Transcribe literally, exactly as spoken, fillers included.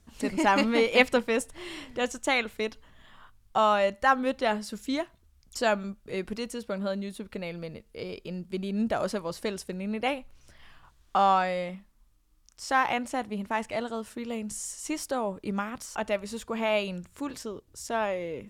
til den samme efterfest. Det var totalt fedt. Og øh, der mødte jeg Sofia, som øh, på det tidspunkt havde en YouTube-kanal med en, øh, en veninde, der også er vores fælles veninde i dag. Og øh, så ansatte vi hende faktisk allerede freelance sidste år i marts. Og da vi så skulle have en fuldtid, så, øh,